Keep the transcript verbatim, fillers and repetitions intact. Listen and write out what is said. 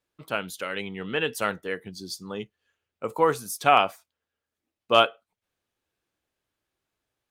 sometimes starting and your minutes aren't there consistently, of course it's tough. But